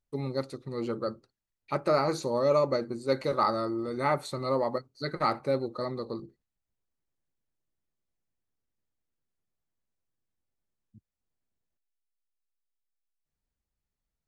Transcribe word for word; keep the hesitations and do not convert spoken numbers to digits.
يكون من غير تكنولوجيا بجد. حتى العيال الصغيرة بقت بتذاكر على اللعب في سنة رابعة، بقت بتذاكر على التاب والكلام ده كله.